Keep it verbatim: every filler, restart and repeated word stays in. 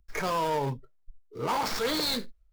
called Lost in